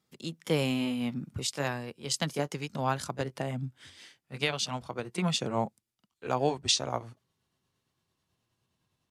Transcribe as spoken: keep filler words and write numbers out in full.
טבעית, אה, פשוט אה, יש את הנטייה טבעית נורא לכבד את האם, וגבר שלא מכבד את אמא שלו, לרוב בשלב